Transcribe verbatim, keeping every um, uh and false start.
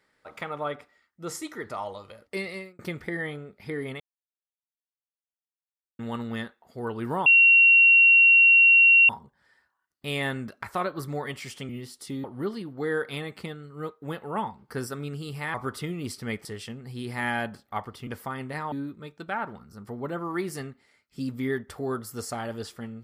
like kind of like the secret to all of it. In, in comparing Harry and Amy, one went horribly wrong. And I thought it was more interesting as to really where Anakin re- went wrong. Because, I mean, he had opportunities to make the decision. He had opportunity to find out to make the bad ones. And for whatever reason, he veered towards the side of his friend